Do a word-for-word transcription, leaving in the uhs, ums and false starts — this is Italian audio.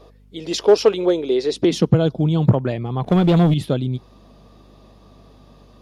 Il discorso lingua inglese spesso per alcuni è un problema, ma come abbiamo visto all'inizio